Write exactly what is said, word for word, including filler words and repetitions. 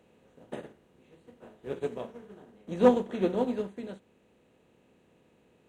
Je sais pas. Je sais pas. Ils ont repris le nom, ils ont fait une association.